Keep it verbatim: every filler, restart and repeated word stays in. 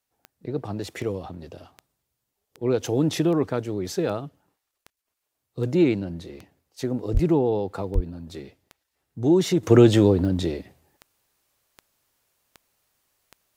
이거 반드시 필요합니다. 우리가 좋은 지도를 가지고 있어야 어디에 있는지, 지금 어디로 가고 있는지, 무엇이 벌어지고 있는지